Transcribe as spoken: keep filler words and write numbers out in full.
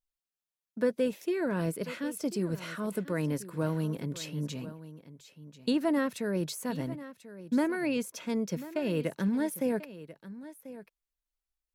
But they theorize it has to do with how the brain is growing and changing. Even after age seven, memories tend to fade unless they are